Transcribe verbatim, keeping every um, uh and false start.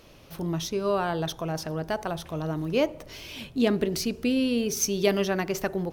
Formació a l'Escola de Seguretat, a l'Escola de Mollet, i en principi, si ja no és en aquesta convocatòria,